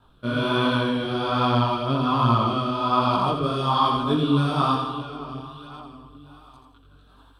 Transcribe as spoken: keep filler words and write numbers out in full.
أبا عبد الله